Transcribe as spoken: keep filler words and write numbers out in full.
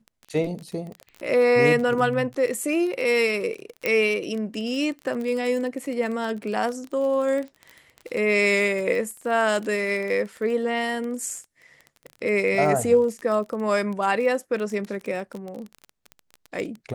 Sí, sí. Eh, normalmente, sí, eh, eh, Indeed, también hay una que se llama Glassdoor, eh, esta de freelance, eh, Ah, sí he ya. buscado como en varias, pero siempre queda como ahí.